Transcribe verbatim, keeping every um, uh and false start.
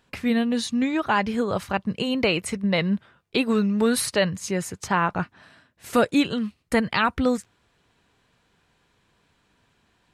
kvindernes nye rettigheder fra den ene dag til den anden. Ikke uden modstand, siger Satara. For ilden, den er blevet